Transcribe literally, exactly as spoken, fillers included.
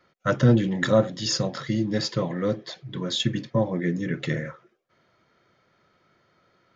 Atteint d'une grave dysenterie, Nestor Loth doit subitement regagner le Caire.